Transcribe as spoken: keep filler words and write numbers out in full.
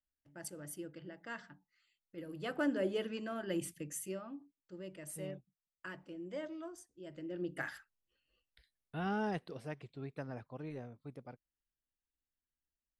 espacio vacío que es la caja. Pero ya cuando ayer vino la inspección, tuve que hacer Sí. atenderlos y atender mi caja. Ah, esto, o sea que estuviste andando a las corridas, fuiste para